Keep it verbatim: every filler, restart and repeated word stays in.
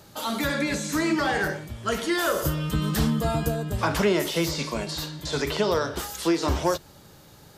I'm gonna be a screenwriter, like you. I'm putting in a chase sequence, so the killer flees on horse.